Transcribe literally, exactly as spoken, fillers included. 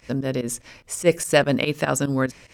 that is six, seven, eight thousand words.